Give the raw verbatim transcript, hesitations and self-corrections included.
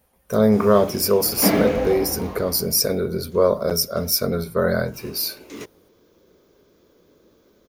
Stalingrad is also cement-based and comes in sanded as well as unsanded varieties.